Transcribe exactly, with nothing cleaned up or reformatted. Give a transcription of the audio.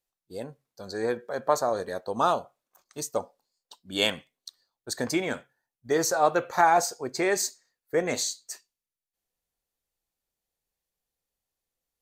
Bien, entonces el, el pasado sería tomado. Listo. Bien. Let's continue. This other past, which is finished.